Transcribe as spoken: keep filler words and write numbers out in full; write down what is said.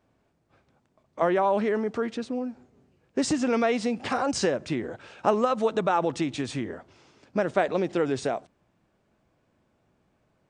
Are y'all hearing me preach this morning? This is an amazing concept here. I love what the Bible teaches here. Matter of fact, let me throw this out.